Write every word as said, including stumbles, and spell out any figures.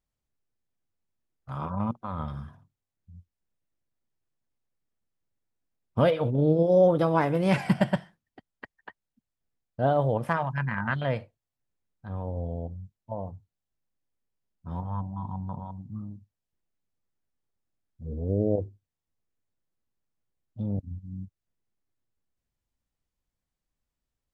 อ๋อเฮ้ยโอ้โหจะไหวไหมเนี่ยเออโอ้โหเศร้าขนาดนั้นเลยโอ้โหอ๋ออ๋ออ๋ออืมโอ้โหอืม